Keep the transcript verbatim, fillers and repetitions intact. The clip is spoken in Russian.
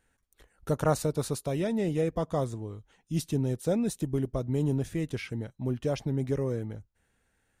Как раз это состояние я и показываю: истинные ценности были подменены фетишами, мультяшными героями.